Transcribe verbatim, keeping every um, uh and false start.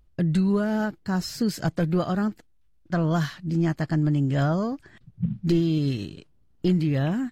dua kasus atau dua orang telah dinyatakan meninggal di India